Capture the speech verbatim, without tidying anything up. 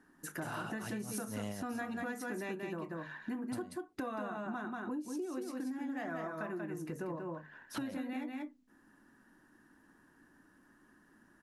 ですか。私 そ, ね、そんなに詳しくないけど、でもち ょ, ちょっとは、まあまあ、美味しい美味しくないぐらいはわかるんですけど、それでね、